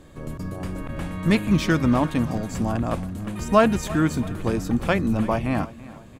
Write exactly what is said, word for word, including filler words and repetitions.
Making sure the mounting holes line up, slide the screws into place and tighten them by hand.